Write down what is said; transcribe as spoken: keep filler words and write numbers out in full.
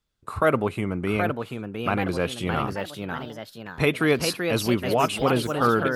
Incredible human being. Incredible human being. My name is S G N I. Patriots, Patriots, as we've watched what has occurred